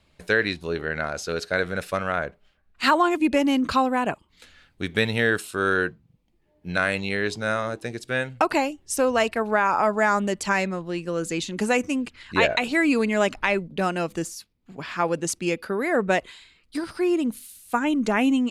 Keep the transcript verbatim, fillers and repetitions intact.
thirties, believe it or not. So it's kind of been a fun ride. How long have you been in Colorado? We've been here for nine years now, I think it's been. Okay. So like around around the time of legalization, because I think yeah. I, I hear you and you're like, I don't know if this, how would this be a career, but you're creating fine dining